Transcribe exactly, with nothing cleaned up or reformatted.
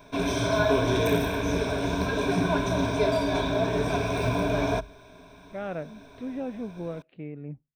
Cara, tu já jogou aquele